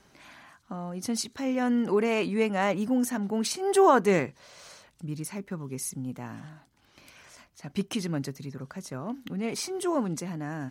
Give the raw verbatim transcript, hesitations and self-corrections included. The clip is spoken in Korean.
어, 이천십팔 년 올해 유행할 이공삼공 신조어들 미리 살펴보겠습니다. 자, 빅퀴즈 먼저 드리도록 하죠. 오늘 신조어 문제 하나